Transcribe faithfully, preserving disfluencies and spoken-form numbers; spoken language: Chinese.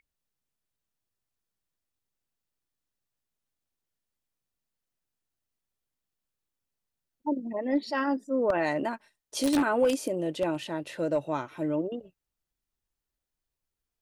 那你还能刹住哎，那其实蛮危险的。这样刹车的话，很容易。